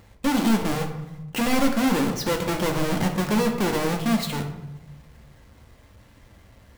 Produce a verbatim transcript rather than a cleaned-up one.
In the evening, dramatic readings were to be given at the Little Theater in King Street.